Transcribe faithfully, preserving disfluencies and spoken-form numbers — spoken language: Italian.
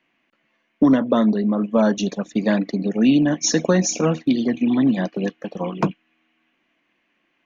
Una banda di malvagi trafficanti di eroina sequestra la figlia di un magnate del petrolio.